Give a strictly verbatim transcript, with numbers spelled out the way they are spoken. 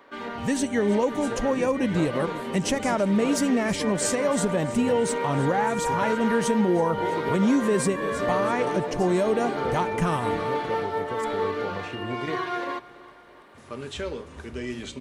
Visit your local Toyota dealer and check out amazing national sales event deals on R A Vs, Highlanders, and more when you visit buy a toyota dot com. Поначалу, когда едешь